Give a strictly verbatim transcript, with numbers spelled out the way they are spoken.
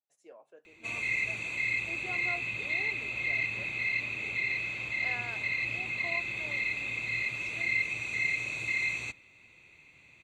jag för att det är hur gammal är du egentligen? Uh, jag kommer